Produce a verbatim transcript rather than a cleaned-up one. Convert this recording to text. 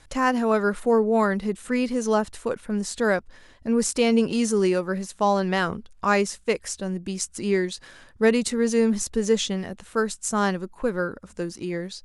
Tad, however, forewarned, had freed his left foot from the stirrup and was standing easily over his fallen mount, eyes fixed on the beast's ears, ready to resume his position at the first sign of a quiver of those ears.